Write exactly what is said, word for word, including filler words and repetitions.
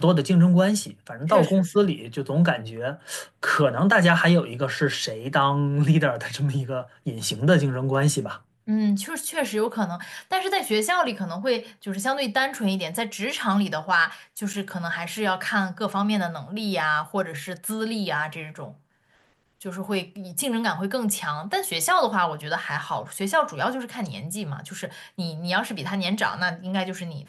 多的竞争关系。反正到公司里就总感觉，可能大家还有一个是谁当 leader 的这么一个隐形的竞争关系吧。嗯，确确实有可能，但是在学校里可能会就是相对单纯一点，在职场里的话，就是可能还是要看各方面的能力呀，或者是资历呀这种，就是会以竞争感会更强。但学校的话，我觉得还好，学校主要就是看年纪嘛，就是你你要是比他年长，那应该就是你